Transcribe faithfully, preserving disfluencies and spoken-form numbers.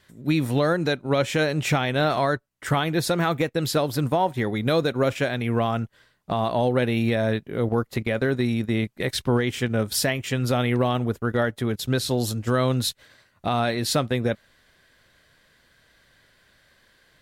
we've learned that Russia and China are trying to somehow get themselves involved here. We know that Russia and Iran uh, already uh, work together. The, the expiration of sanctions on Iran with regard to its missiles and drones uh, is something that